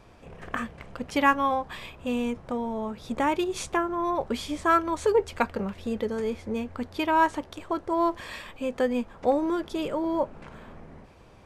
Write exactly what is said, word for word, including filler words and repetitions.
あ、こちらの、えーと、左下の牛さんのすぐ近くのフィールドですね。こちらは先ほど、えーとね、大麦を